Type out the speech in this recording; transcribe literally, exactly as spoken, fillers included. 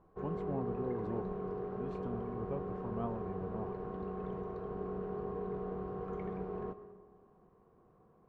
Once more the door was opened, this time without the formality of a knock.